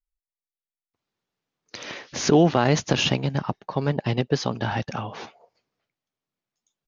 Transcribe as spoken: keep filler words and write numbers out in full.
So weist das Schengener Abkommen eine Besonderheit auf.